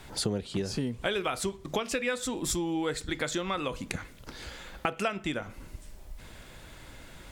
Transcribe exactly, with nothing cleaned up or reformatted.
sumergida. Sí. Ahí les va. Su, ¿Cuál sería su, su explicación más lógica? Atlántida.